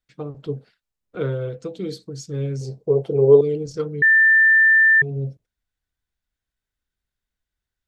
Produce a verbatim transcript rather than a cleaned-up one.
De fato, é, tanto o Scorsese quanto o Nolan, eles realmente